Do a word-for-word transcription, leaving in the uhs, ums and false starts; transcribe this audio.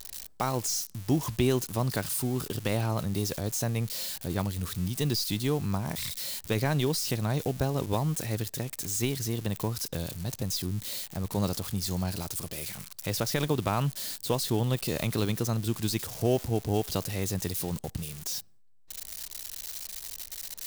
bepaald boegbeeld van Carrefour erbij halen in deze uitzending. Uh, jammer genoeg niet in de studio, maar wij gaan Joost Gernaai opbellen, want hij vertrekt zeer, zeer binnenkort uh, met pensioen. En we konden dat toch niet zomaar laten voorbij gaan. Hij is waarschijnlijk op de baan, zoals gewoonlijk, uh, enkele winkels aan het bezoeken, dus ik hoop, hoop, hoop dat hij zijn telefoon opneemt.